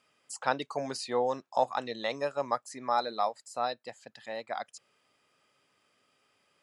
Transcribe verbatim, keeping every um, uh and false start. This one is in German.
Es kann die Kommission auch eine längere maximale Laufzeit der Verträge akzeptieren.